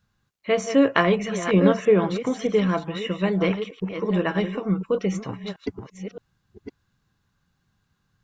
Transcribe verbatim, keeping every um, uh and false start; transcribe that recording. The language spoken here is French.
Hesse a exercé une influence considérable sur Waldeck au cours de la Réforme protestante.